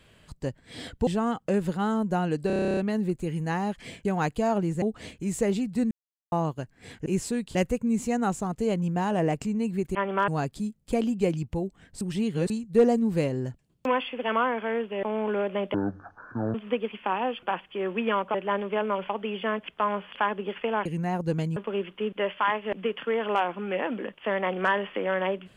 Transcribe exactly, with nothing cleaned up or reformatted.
Pour les gens œuvrant dans le domaine vétérinaire qui ont à cœur les animaux, il s'agit d'une et ceux qui, la technicienne en santé animale à la clinique vétérinaire de Milwaukee, Cali Galipo, suggère de la nouvelle. Moi, je suis vraiment heureuse de, là, de l'interdiction du dégriffage parce que oui, il y a encore de la nouvelle dans le fort des gens qui pensent faire dégriffer leur vétérinaire de Manu pour éviter de faire détruire leurs meubles. C'est un animal, c'est un être